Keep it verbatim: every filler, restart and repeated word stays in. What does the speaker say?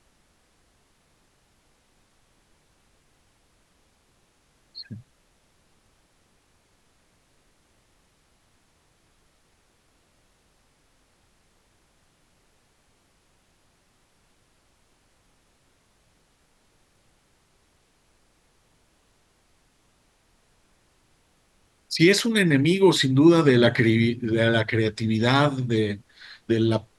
Sí. Sí, es un enemigo sin duda de la, cre- de la creatividad, de, de la